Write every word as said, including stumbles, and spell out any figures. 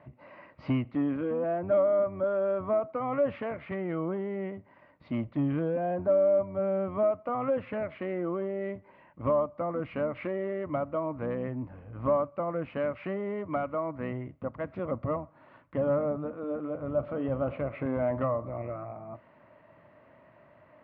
Si tu veux un homme, va-t'en le chercher, oui. Si tu veux un homme, va-t'en le chercher, oui. Va-t'en le chercher, ma dandaine. Va-t'en le chercher, ma dandaine. Puis après, tu reprends que la, la, la feuille, elle va chercher un gars dans la...